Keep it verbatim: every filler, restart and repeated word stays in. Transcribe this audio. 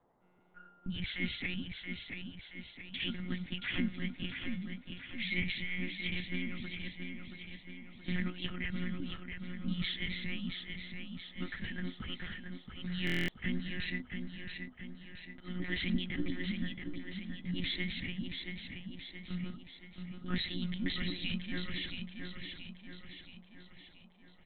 你是谁？你是谁？你是谁？这个问题，这个问题，这个问题，是是是是是如有人如有人你是谁？是谁？是可能会可能会你你是你是你是我是你的我是你的我是你的你是谁？你是谁？你是谁？我是一名数学教师。